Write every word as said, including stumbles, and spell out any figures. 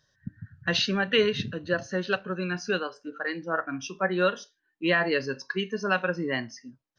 Així mateix, exerceix la coordinació dels diferents òrgans superiors i àrees adscrites a la Presidència.